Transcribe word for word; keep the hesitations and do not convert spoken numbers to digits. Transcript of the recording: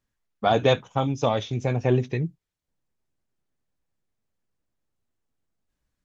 بعدها ب خمسة وعشرين سنة خلف تاني.